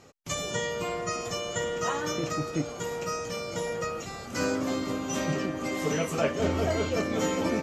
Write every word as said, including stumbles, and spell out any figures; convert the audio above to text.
それが辛い。